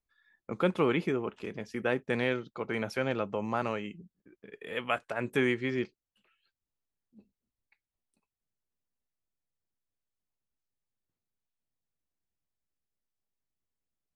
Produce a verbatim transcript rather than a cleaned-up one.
Lo encuentro brígido porque necesitáis tener coordinación en las dos manos y es bastante difícil.